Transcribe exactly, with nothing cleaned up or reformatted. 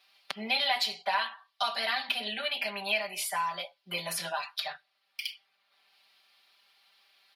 Nella città opera anche l'unica miniera di sale della Slovacchia.